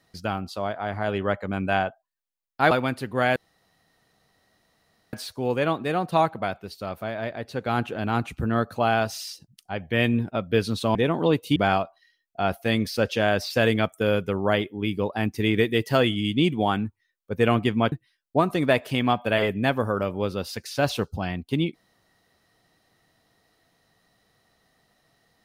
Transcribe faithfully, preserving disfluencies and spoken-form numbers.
done. So I, I highly recommend that. I, I went to grad school. They don't they don't talk about this stuff. I, I, I took entre- an entrepreneur class. I've been a business owner. They don't really teach about uh, things such as setting up the the right legal entity. They, they tell you you need one, but they don't give much. One thing that came up that I had never heard of was a successor plan. Can you